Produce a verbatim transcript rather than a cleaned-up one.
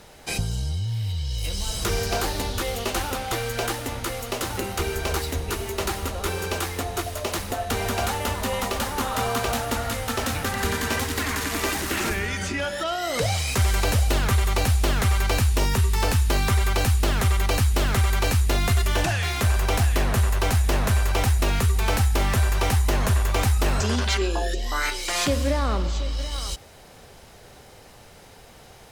Shivram.